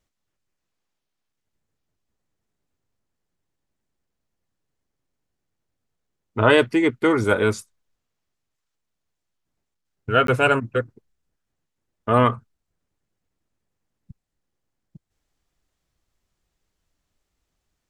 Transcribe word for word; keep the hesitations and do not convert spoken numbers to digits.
ما هي بتيجي بترزق يا اسطى. لا ده فعلا بترزق. اه.